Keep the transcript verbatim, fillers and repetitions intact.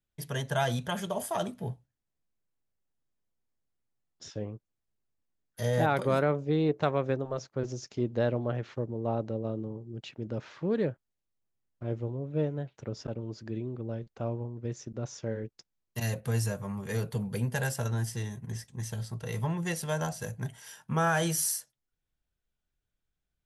pra entrar aí pra ajudar o Fallen, pô. Sim. É, É, pois. agora eu vi, tava vendo umas coisas que deram uma reformulada lá no, no time da Fúria. Aí vamos ver, né? Trouxeram uns gringos lá e tal, vamos ver se dá certo. É, pois é, vamos ver. Eu tô bem interessado nesse, nesse, nesse assunto aí. Vamos ver se vai dar certo, né? Mas.